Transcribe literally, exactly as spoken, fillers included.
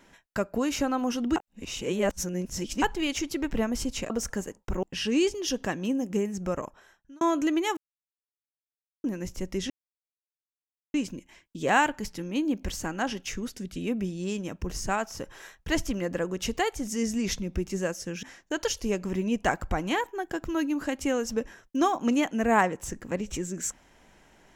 Какой еще она может быть? Еще я отвечу тебе прямо сейчас. Я бы сказать про жизнь Жакомина Гейнсборо. Но для меня выполненность этой жизни, яркость, умение персонажа чувствовать ее биение, пульсацию. Прости меня, дорогой читатель, за излишнюю поэтизацию жизни, за то, что я говорю не так понятно, как многим хотелось бы, но мне нравится говорить изысканно.